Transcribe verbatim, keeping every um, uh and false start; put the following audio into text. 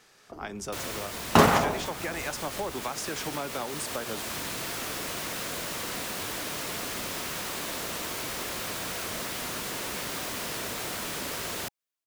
Einsatz. Aber stell dich doch gerne erstmal vor, du warst ja schon mal bei uns bei der...